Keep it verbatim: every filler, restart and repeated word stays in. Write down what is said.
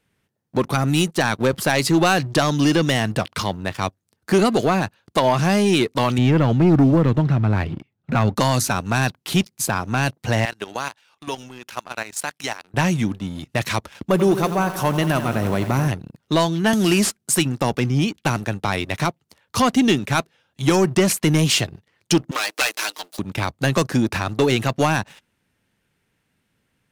บทความนี้จากเว็บไซต์ชื่อว่า ดัม ลิตเติ้ลแมน ดอท คอม นะครับคือเขาบอกว่าต่อให้ตอนนี้เราไม่รู้ว่าเราต้องทำอะไรเราก็สามารถคิดสามารถแพลนหรือว่าลงมือทำอะไรสักอย่างได้อยู่ดีนะครับมาดูครับว่าเขาแนะนำอะไรไว้บ้างลองนั่งลิสต์สิ่งต่อไปนี้ตามกันไปนะครับข้อที่หนึ่งครับ your destination จุดหมายปลายทางของคุณครับนั่นก็คือถามตัวเองครับว่า